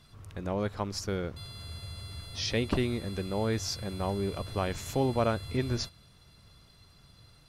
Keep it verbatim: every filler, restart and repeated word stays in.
And now it comes the shaking and the noise, and now we'll apply full water in this